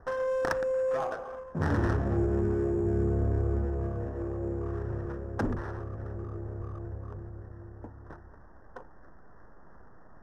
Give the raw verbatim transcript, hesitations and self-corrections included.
Drop it.